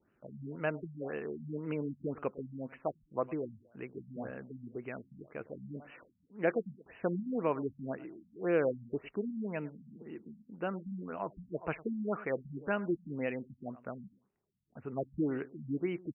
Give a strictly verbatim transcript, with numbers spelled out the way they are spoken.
Men min kunskap om exakt vad det ligger i begränsning. Jag kan för mig var väl liksom överbeskrivningen, den personliga skäl, den är lite mer intressant än alltså naturjuridisk